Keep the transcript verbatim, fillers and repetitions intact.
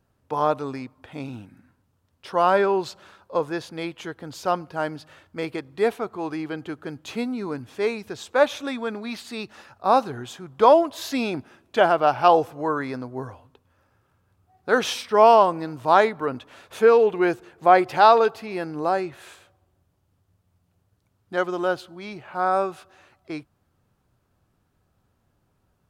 bodily pain. Trials of this nature can sometimes make it difficult even to continue in faith, especially when we see others who don't seem to have a health worry in the world. They're strong and vibrant, filled with vitality and life. Nevertheless, we have a